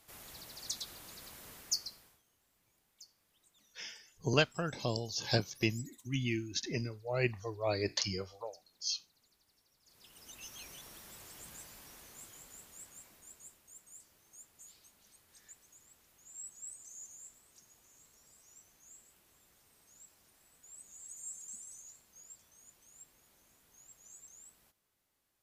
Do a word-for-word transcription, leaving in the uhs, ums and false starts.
Leopard hulls have been reused in a wide variety of roles.